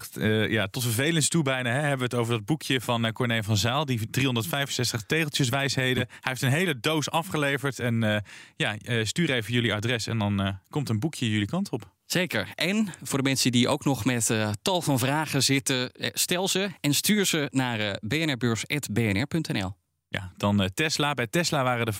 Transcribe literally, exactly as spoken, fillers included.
uh, ja, tot vervelens toe bijna. Hè, hebben we het over dat boekje van uh, Corné van Zijl. Die driehonderdvijfenzestig tegeltjeswijsheden. Hij heeft een hele doos afgeleverd. En uh, ja, uh, stuur even jullie adres. En dan uh, komt een boekje jullie kant op. Zeker. En voor de mensen die ook nog met uh, tal van vragen zitten, stel ze en stuur ze naar uh, bnrbeurs punt b n r punt n l. Ja, dan uh, Tesla. Bij Tesla waren de